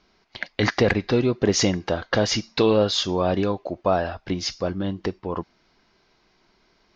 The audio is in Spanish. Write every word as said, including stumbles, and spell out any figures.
El territorio presenta casi toda su área ocupada principalmente por bosques.